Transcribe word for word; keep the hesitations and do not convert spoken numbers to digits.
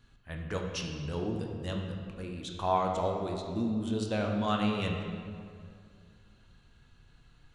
And don't you know that them that plays cards always loses their money, and